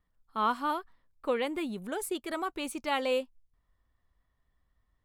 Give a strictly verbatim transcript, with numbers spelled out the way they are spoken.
ஆஹா, குழந்தை இவ்ளோ சீக்கிரமா பேசிட்டாளே!